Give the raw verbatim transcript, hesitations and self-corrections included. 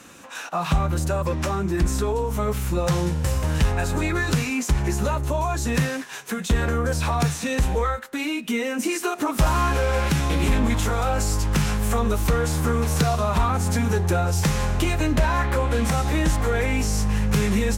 A harvest of abundance overflow. As we release, His love pours in. Through generous hearts His work begins. He's the provider, in Him we trust. From the first fruits of our hearts to the dust, giving back opens up His grace. In His